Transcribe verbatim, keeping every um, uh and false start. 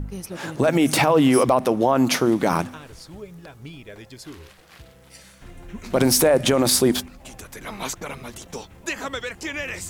Let me tell you about the one true God. But instead, Jonah sleeps. Quítate la máscara, maldito. Déjame ver quién eres.